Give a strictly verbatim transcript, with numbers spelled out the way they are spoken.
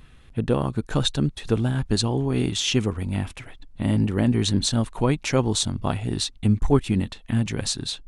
A dog accustomed to the lap is always shivering after it, and renders himself quite troublesome by his importunate addresses.